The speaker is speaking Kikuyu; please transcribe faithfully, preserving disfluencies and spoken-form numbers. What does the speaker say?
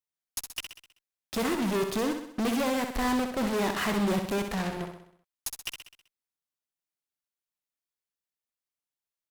Kĩrathi gĩkĩ nĩ gĩa gatano kũhĩa harĩ mĩaka ĩtano.